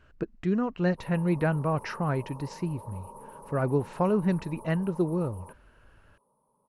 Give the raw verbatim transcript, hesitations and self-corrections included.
But do not let Henry Dunbar try to deceive me, for I will follow him to the end of the world.